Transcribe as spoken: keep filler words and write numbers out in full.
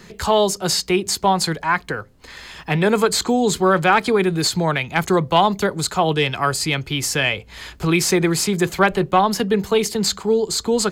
It calls a state-sponsored actor. And Nunavut schools were evacuated this morning after a bomb threat was called in, R C M P say. Police say they received a threat that bombs had been placed in school, schools